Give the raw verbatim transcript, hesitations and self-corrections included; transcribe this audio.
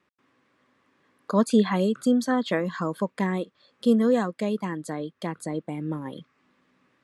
嗰次喺尖沙咀厚福街見到有雞蛋仔格仔餅賣